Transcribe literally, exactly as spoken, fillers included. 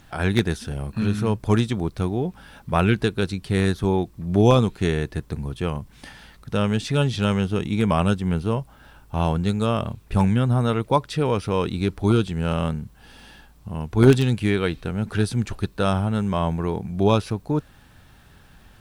알게 됐어요. 그래서 음. 버리지 못하고 마를 때까지 계속 모아놓게 됐던 거죠. 그다음에 시간이 지나면서 이게 많아지면서 아 언젠가 벽면 하나를 꽉 채워서 이게 보여지면 어, 보여지는 기회가 있다면 그랬으면 좋겠다 하는 마음으로 모았었고